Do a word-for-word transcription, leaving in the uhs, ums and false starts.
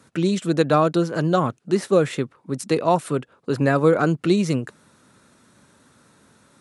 pleased with the doubters or not. This worship which they offered was never unpleasing.